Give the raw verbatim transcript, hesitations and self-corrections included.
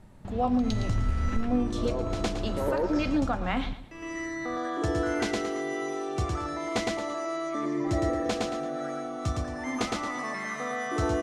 กูว่ามึงมึงคิดอีกสักนิดนึงก่อนไหม